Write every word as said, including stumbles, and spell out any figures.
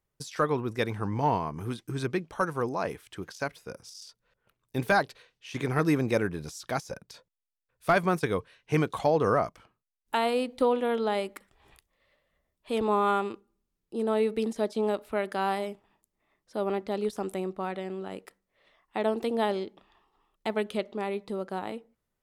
struggled with getting her mom, who's who's a big part of her life, to accept this. In fact, she can hardly even get her to discuss it. Five months ago, Hema called her up. I told her, like, hey, Mom, you know, you've been searching up for a guy, so I want to tell you something important. Like, I don't think I'll ever get married to a guy.